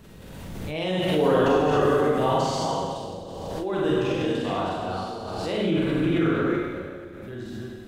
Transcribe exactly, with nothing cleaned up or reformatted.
And for a church gospel, or the Gentiles, then you can hear there's